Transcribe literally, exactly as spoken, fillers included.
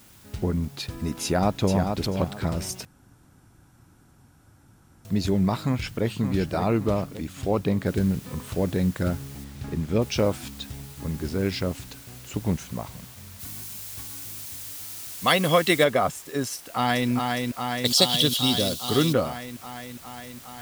und Initiator Theater. des Podcasts. Mission Machen sprechen wir darüber, wie Vordenkerinnen und Vordenker in Wirtschaft und Gesellschaft Zukunft machen. Mein heutiger Gast ist ein, ein, ein Executive ein, Leader, ein, Gründer, ein, ein, ein, ein,